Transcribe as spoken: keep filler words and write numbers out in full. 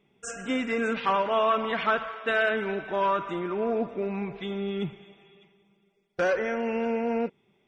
المسجد الحرام حتى يقاتلوكم فيه فإن